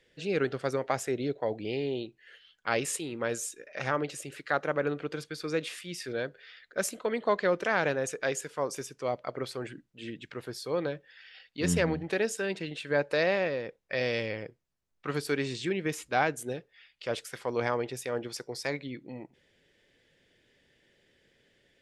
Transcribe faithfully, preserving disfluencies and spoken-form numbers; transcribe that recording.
dinheiro, ou então fazer uma parceria com alguém, aí sim, mas realmente, assim, ficar trabalhando para outras pessoas é difícil, né? Assim como em qualquer outra área, né? Aí você, falou, você citou a, a profissão de, de, de professor, né? E assim, é muito Uhum. interessante, a gente vê até é, professores de universidades, né? Que acho que você falou realmente assim, é onde você consegue um,